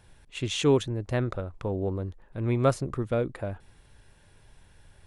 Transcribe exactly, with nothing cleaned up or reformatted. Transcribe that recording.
She's short in the temper, poor woman, and we mustn't provoke her.